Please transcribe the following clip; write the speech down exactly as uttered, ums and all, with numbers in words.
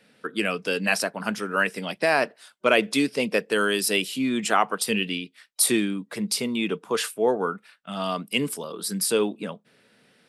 you know, the NASDAQ one hundred or anything like that. But I do think that there is a huge opportunity to continue to push forward um, inflows. And so, you know,